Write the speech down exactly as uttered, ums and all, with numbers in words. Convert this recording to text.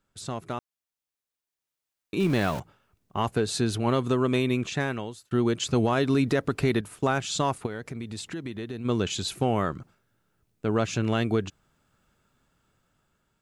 Microsoft email. Office is one of the remaining channels through which the widely deprecated Flash software can be distributed in malicious form. The Russian language